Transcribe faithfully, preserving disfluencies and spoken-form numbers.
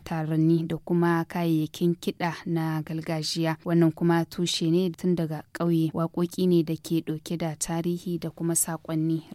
taranni da kuma kayayyakin kiɗa na gargajiya. Wannan kuma tushe ne tun daga ƙauye, waƙoƙi ne da ke ɗauke da tarihi da kuma saƙonni.